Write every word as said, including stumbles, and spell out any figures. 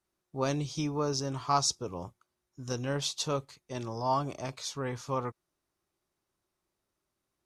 When he was in hospital, the nurse took an long X-ray photograph.